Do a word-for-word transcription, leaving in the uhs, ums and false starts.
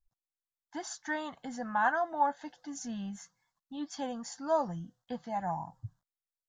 This strain is a monomorphic disease, mutating slowly, if at all.